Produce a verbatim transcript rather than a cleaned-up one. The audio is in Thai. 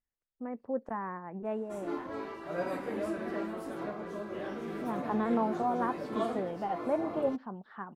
ไม่พูดจาแย่ๆอะอย่างคณะน้องก็รับเฉยๆแบบเล่นเกมขำ